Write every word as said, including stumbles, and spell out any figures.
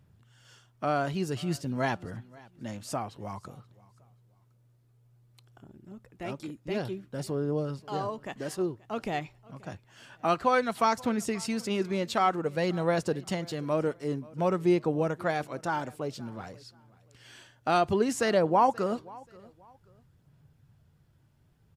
Uh, he's a Houston rapper named Sauce Walka. Uh, okay. Thank okay. you. Thank yeah, you. That's what it was. Oh, yeah. okay. That's who. Okay. Okay. Uh, according to Fox twenty-six Houston, he is being charged with evading arrest or detention in motor in motor vehicle, watercraft, or tire deflation device. Uh, police say that Walka